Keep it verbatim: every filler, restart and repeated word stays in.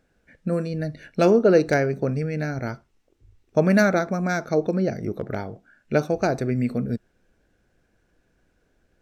นู่นนี่นั่นเราก็เลยกลายเป็นคนที่ไม่น่ารักพอไม่น่ารักมากๆเขาก็ไม่อยากอยู่กับเราแล้วเขาก็อาจจะไปมีคนอื่น